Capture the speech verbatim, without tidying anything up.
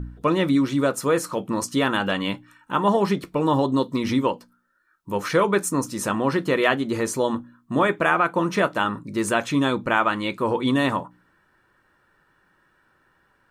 plne využívať svoje schopnosti a nadanie a mohol žiť plnohodnotný život. Vo všeobecnosti sa môžete riadiť heslom Moje práva končia tam, kde začínajú práva niekoho iného.